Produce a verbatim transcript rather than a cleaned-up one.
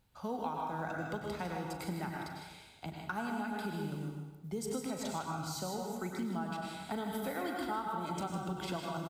co-author of a book titled Connect. And I am not kidding you. This book has taught me so freaking much, and I'm fairly confident it's on the bookshelf of